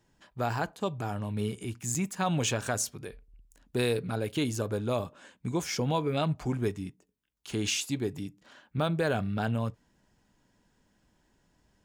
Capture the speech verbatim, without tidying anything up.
و حتی برنامه اگزیت هم مشخص بوده. به ملکه ایزابلا میگفت شما به من پول بدید، کشتی بدید، من برم مناطق